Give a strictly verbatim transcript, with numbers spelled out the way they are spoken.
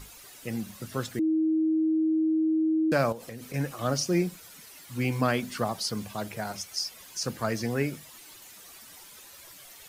in the first week. So, and, and honestly, we might drop some podcasts, surprisingly,